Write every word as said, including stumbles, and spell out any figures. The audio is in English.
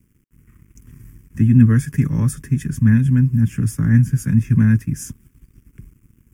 The university also teaches management, natural sciences, and humanities.